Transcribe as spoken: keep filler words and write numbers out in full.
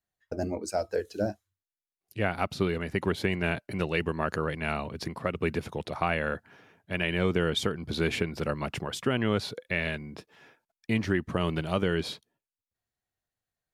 than what was out there today. Yeah, absolutely. I mean, I think we're seeing that in the labor market right now. It's incredibly difficult to hire. And I know there are certain positions that are much more strenuous and injury prone than others.